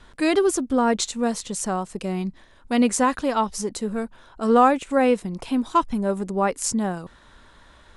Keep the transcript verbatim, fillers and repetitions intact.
Gerda was obliged to rest herself again, when exactly opposite to her a large raven came hopping over the white snow.